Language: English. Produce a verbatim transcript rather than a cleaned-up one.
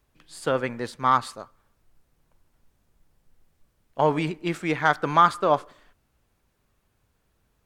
serving this master. Or we, if we have the master of